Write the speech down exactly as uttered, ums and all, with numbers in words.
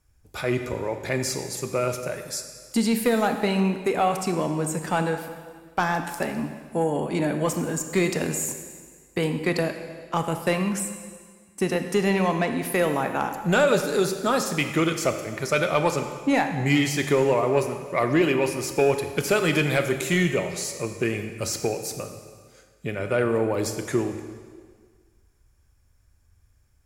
paper or pencils for birthdays. Did you feel like being the arty one was a kind of bad thing, or, you know, it wasn't as good as being good at other things? Did it, did anyone make you feel like that? No, it was, it was nice to be good at something, because I, I wasn't yeah. musical, or I wasn't. I really wasn't sporty. It certainly didn't have the kudos of being a sportsman. You know, they were always the cool